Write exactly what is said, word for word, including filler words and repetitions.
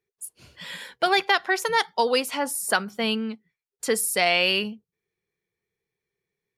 But like that person that always has something to say